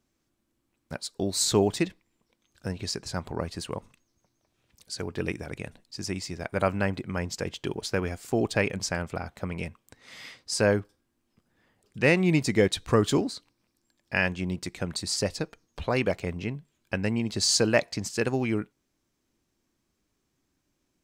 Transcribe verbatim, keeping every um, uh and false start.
That's all sorted. And then you can set the sample rate as well. So we'll delete that again. It's as easy as that. Then I've named it main stage door. So there we have Forte and Soundflower coming in. So then you need to go to Pro Tools and you need to come to Setup, Playback Engine, and then you need to select, instead of all your